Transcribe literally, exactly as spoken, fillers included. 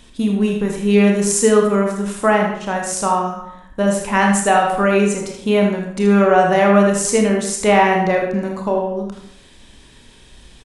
He weepeth here the silver of the French I saw. Thus canst thou praise it, him of Dura, there where the sinners stand out in the cold.